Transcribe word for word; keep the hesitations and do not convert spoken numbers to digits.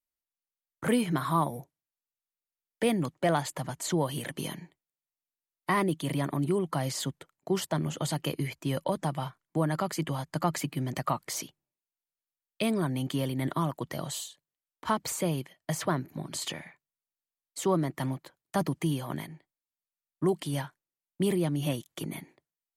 Ryhmähau. Pennut pelastavat suohirviön. Äänikirjan on julkaissut kustannusosakeyhtiö Otava vuonna kaksituhattakaksikymmentäkaksi. Englanninkielinen alkuteos Pup Save a Swamp Monster. Suomentanut Tatu Tiihonen. Lukija Mirjami Heikkinen.